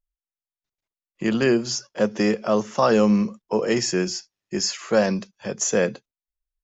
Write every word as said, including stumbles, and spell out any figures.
He lives at the Al Fayoum oasis, his friend had said.